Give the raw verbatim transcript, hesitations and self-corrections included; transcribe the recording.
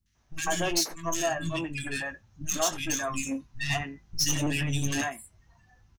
Other hits from the album included "Lost Without You" and "Celebrating the Night".